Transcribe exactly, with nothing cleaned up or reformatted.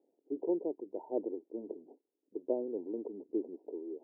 He contracted the habit of drinking, the bane of Lincoln's business career.